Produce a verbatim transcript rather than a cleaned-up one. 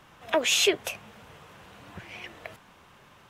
Oh, shoot.